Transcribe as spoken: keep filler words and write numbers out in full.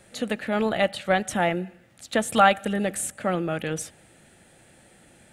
to the kernel at runtime. It's just like the Linux kernel modules.